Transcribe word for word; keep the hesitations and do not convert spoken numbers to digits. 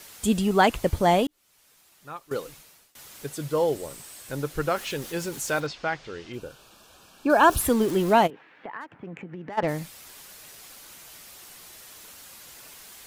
Did you like the play? Not really. It's a dull one, and the production isn't satisfactory either. You're absolutely right. The acting could be better.